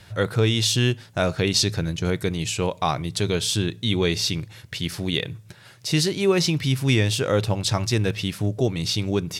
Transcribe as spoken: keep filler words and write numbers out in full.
儿科医师，那儿科医师可能就会跟你说啊，你这个是异位性皮肤炎。其实异位性皮肤炎是儿童常见的皮肤过敏性问题，